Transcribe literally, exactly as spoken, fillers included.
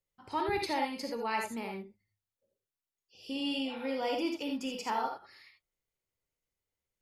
Upon returning to the wise men, he related in detail